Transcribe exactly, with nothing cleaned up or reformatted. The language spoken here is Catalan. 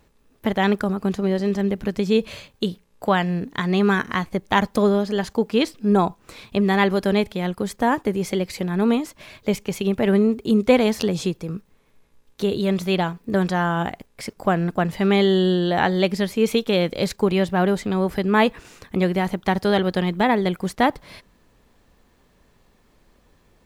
Per tant, com a consumidors ens hem de protegir i quan anem a acceptar totes les cookies, no. Hem d'anar al botonet que hi ha al costat de dir seleccionar només les que siguin per un interès legítim. Que, i ens dirà, doncs, uh, quan, quan fem l'exercici, que és curiós veure-ho si no ho heu fet mai, en lloc d'acceptar tot el botonet verd, el del costat,